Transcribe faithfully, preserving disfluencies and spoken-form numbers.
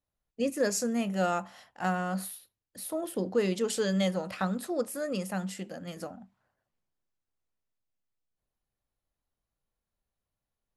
你指的是那个呃松鼠桂鱼，就是那种糖醋汁淋上去的那种。